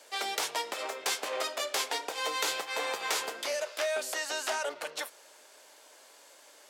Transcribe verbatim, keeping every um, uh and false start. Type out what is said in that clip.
Get a pair of scissors out and put your